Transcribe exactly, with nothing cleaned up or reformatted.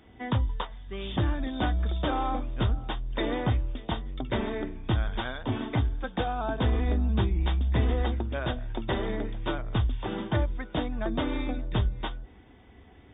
Shining like a star. Uh, eh, eh. Uh-huh. It's the God in me. Eh, uh, eh, uh. Everything I need.